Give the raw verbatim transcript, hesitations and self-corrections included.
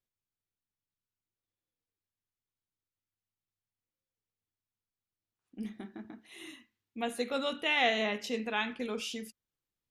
Ma secondo te c'entra anche lo shift?